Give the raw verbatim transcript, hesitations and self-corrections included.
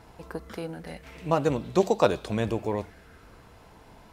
いくっていうので、まあでもどこかで止めどころ